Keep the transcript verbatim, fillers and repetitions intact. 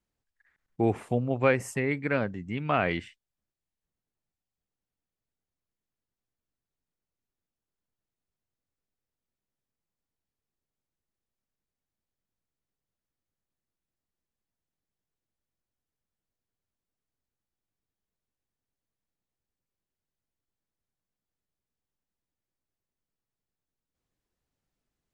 O fumo vai ser grande demais.